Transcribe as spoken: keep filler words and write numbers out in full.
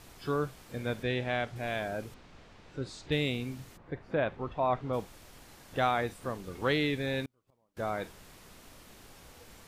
in that they have had sustained success. We're talking about guys from the Ravens, guys